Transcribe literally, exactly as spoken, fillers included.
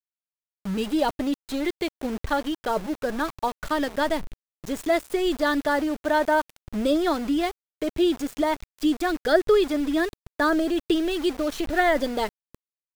मिगी अपनी चिड़ ते कुंठा गी काबू करना औखा लग्गा दा ऐ जिसलै स्हेई जानकारी उप्परा दा नेईं औंदी ऐ ते फ्ही जिसलै चीजां गलत होई जंदियां न तां मेरी टीमें गी दोशी ठर्हाया जंदा ऐ।